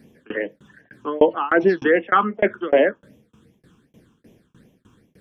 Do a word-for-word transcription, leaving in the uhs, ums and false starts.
है। तो आज देर शाम तक जो है